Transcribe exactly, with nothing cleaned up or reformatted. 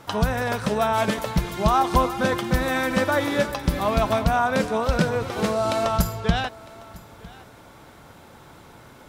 واخوانك واخفك من بيك او حمامك واخوانك